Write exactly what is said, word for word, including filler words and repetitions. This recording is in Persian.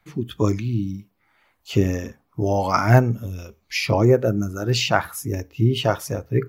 فوتبالی که واقعا شاید از نظر شخصیتی شخصیت‌های